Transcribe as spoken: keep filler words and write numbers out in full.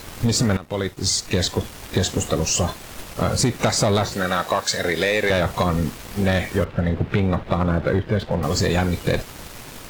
missä mennään poliittisessa keskustelussa. Sitten tässä on läsnä nämä kaksi eri leiriä, jotka on ne, jotka niin kuin pingottaa näitä yhteiskunnallisia jännitteitä.